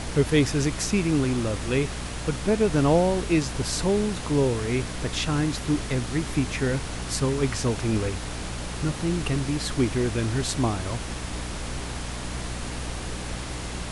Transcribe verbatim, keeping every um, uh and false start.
Her face is exceedingly lovely, but better than all is the soul's glory that shines through every feature so exultingly. Nothing can be sweeter than her smile.